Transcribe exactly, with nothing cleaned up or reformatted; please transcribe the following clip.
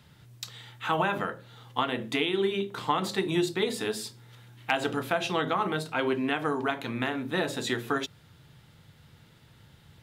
However, on a daily, constant use basis, as a professional ergonomist, I would never recommend this as your first